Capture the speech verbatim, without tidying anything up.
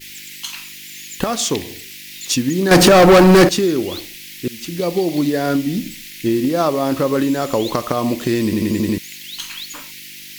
TASO kibiina kya bwannakyewa ekigaba obuyambi eri abantu abalina akawuka ka mukenene.